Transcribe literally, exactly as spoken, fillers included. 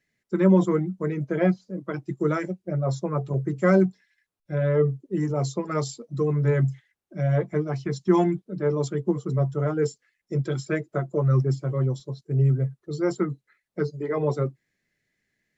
tenemos un, un interés en particular en la zona tropical eh, y las zonas donde eh, la gestión de los recursos naturales intersecta con el desarrollo sostenible. Entonces, eso es, digamos, el,